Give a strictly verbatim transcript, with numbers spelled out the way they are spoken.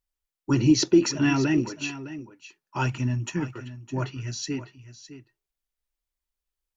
When he speaks in our language, I can interpret what he has said.